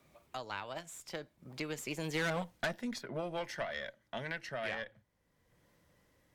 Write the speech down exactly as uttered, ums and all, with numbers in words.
allow us to do a season zero? I think so. Well, we'll try it. I'm going to try yeah. it.